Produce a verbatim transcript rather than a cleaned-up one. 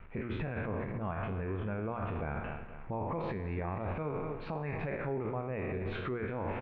It was ten o'clock at night and there was no light about. While crossing the yard, I felt something take hold of my leg and screw it off.